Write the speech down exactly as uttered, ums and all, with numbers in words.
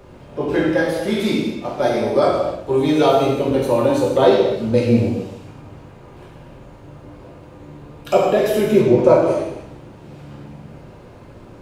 तो फिर tax treaty apply होगा, provisions of income tax ordinance apply नहीं होगा। अब टैक्स ट्रीटी होता क्या है?